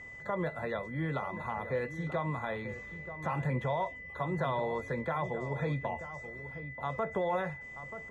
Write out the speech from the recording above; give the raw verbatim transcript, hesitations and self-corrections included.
今日係由於南下嘅資金係暫停咗，咁就成交好稀薄。啊不過咧，